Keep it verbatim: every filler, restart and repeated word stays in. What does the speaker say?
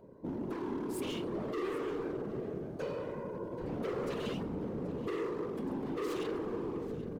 C D